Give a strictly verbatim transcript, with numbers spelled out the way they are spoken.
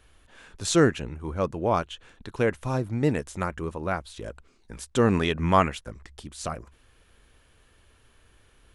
The surgeon, who held the watch, declared five minutes not to have elapsed yet, and sternly admonished them to keep silent.